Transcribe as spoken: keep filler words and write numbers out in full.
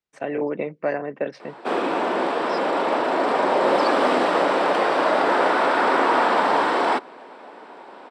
salubre para meterse.